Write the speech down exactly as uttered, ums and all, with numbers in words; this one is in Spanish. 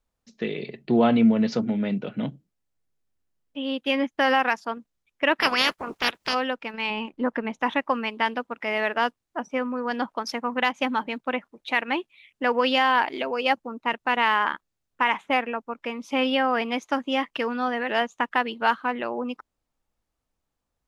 este, tu ánimo en esos momentos, ¿no? Sí, tienes toda la razón. Creo que voy a apuntar todo lo que me, lo que me estás recomendando porque de verdad ha sido muy buenos consejos. Gracias más bien por escucharme. Lo voy a, lo voy a apuntar para, para hacerlo porque en serio, en estos días que uno de verdad está cabizbaja, lo único